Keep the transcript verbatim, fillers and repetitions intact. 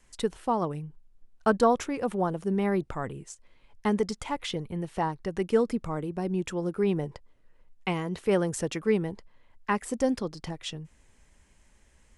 to the following: adultery of one of the married parties, and the detection in the fact of the guilty party by mutual agreement, and, failing such agreement, accidental detection.